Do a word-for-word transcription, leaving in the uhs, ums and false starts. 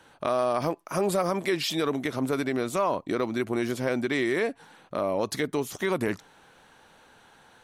아, 항상 함께해 주신 여러분께 감사드리면서 여러분들이 보내주신 사연들이 아, 어떻게 또 소개가 될지